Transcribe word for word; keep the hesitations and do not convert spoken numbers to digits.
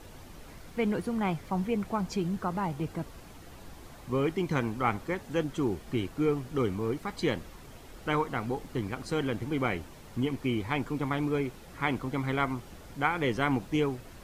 Về nội dung này, phóng viên Quang Chính có bài đề cập. Với tinh thần đoàn kết dân chủ, kỷ cương, đổi mới phát triển, Đại hội Đảng bộ tỉnh Lạng Sơn lần thứ mười bảy, nhiệm kỳ hai nghìn không trăm hai mươi đến hai nghìn không trăm hai mươi lăm đã đề ra mục tiêu